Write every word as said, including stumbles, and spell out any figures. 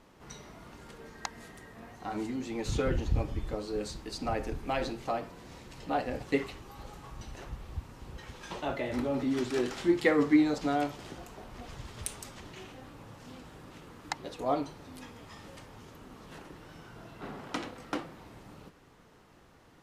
I'm using a surgeon's knot because it's, it's nice and, nice and tight, nice and thick. Okay, I'm going to use the three carabiners now. That's one.